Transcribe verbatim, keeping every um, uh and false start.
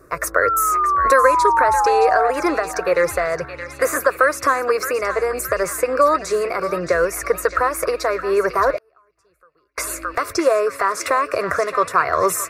Experts. To Rachel Presti, a lead investigator said, "This is the first time we've seen evidence that a single gene-editing dose could suppress H I V without F D A fast track and clinical trials.